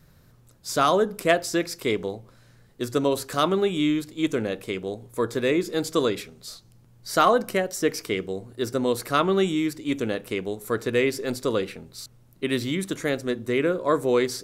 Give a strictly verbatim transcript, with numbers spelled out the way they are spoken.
Solid cat six cable is the most commonly used Ethernet cable for today's installations. Solid cat six cable is the most commonly used Ethernet cable for today's installations. It is used to transmit data or voice